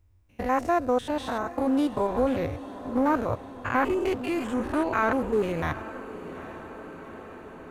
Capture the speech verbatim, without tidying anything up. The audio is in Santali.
ᱨᱟᱡᱟ ᱫᱚᱥᱟᱥᱟ ᱩᱱᱤ ᱜᱚᱜᱚ ᱞᱮ ᱱᱚᱣᱟ ᱫᱚ ᱟᱹᱰᱤ ᱜᱮ ᱡᱩᱴᱟᱹᱣ ᱟᱹᱨᱩ ᱦᱩᱭ ᱮᱱᱟ।